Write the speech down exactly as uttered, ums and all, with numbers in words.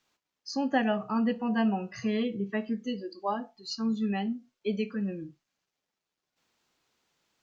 Sont alors indépendamment créées les facultés de droit, de sciences humaines et d'économie.